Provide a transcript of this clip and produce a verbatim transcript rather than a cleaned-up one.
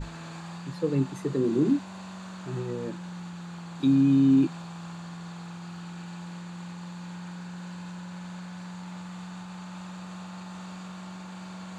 ISO veintisiete mil uno. Eh, y